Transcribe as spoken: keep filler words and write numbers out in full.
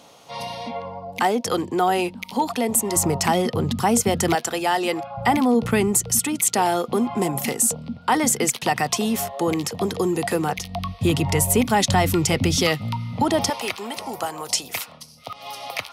Alt und neu, hochglänzendes Metall und preiswerte Materialien, Animal Prints, Street Style und Memphis. Alles ist plakativ, bunt und unbekümmert. Hier gibt es Zebrastreifenteppiche oder Tapeten mit U-Bahn-Motiv.